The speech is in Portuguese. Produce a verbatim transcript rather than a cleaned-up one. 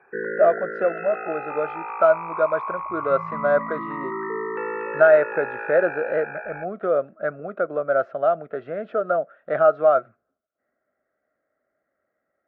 tá acontecendo alguma coisa. Eu gosto de estar num lugar mais tranquilo. Assim, na época de, na época de férias, é, é, muito, é muita aglomeração lá, muita gente ou não? É razoável?